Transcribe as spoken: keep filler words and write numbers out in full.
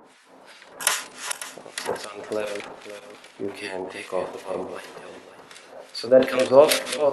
It's unclosed. You can take off the bottom blanket. So that comes off.